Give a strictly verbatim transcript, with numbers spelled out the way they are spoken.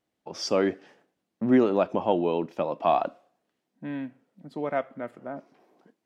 So really, like, my whole world fell apart. Mm. And so what happened after that?